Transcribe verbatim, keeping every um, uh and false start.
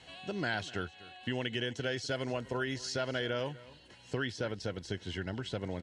the master. If you want to get in today, seven one three, seven eight zero, three seven seven six is your number, seven one